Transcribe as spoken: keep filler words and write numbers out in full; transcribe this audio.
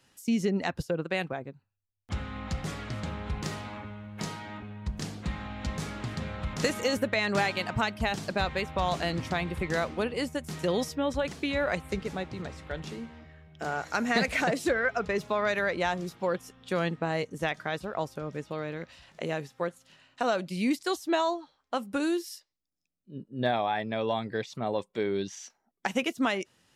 season episode of The Bandwagon. This is The Bandwagon, a podcast about baseball and trying to figure out what it is that still smells like beer. I think it might be my scrunchie. Uh, I'm Hannah Kaiser, a baseball writer at Yahoo Sports, joined by Zach Kreiser, also a baseball writer at Yahoo Sports. Hello, do you still smell of booze? No, I no longer smell of booze. I think it's my